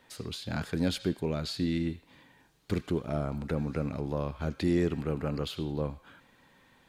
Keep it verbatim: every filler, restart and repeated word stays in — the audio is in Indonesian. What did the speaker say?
Seterusnya akhirnya spekulasi, berdoa, mudah-mudahan Allah hadir, mudah-mudahan Rasulullah